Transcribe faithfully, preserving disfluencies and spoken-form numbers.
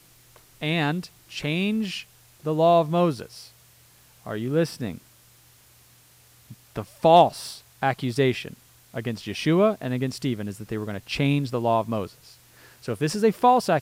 and change the law of Moses. Are you listening? The false accusation against Yeshua and against Stephen is that they were going to change the law of Moses. So if this is a false accusation,